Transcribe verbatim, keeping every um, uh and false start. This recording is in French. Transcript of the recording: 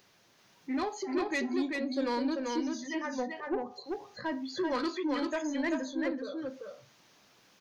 L'encyclopédie contenant notices généralement courtes, traduit souvent l'opinion personnelle de son auteur.